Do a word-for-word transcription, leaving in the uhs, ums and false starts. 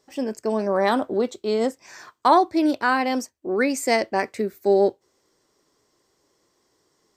that's going around, which is all penny items reset back to full